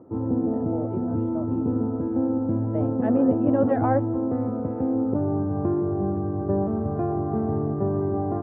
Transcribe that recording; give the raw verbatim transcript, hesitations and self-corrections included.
whole emotional eating thing. I mean, you know, there are